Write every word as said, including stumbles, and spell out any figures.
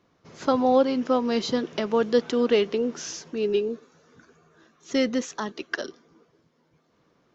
For more information about the two ratings meaning, see this article.